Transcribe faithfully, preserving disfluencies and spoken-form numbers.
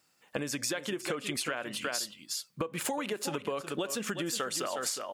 and his executive, his executive coaching, coaching strategies. strategies. But before we get, before to, the we get to the book, let's introduce, let's introduce ourselves. ourselves.